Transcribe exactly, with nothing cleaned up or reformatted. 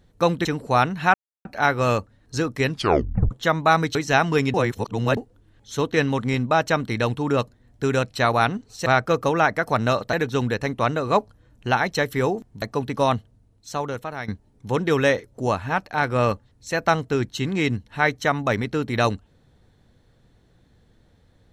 Công ty chứng khoán hát a giê dự kiến một trăm ba mươi với giá mười nghìn mỗi đúng ấy. Số tiền một nghìn ba trăm tỷ đồng thu được từ đợt chào bán và cơ cấu lại các khoản nợ tái được dùng để thanh toán nợ gốc, lãi trái phiếu và công ty con. Sau đợt phát hành, vốn điều lệ của hát a giê sẽ tăng từ chín nghìn hai trăm bảy mươi tư tỷ đồng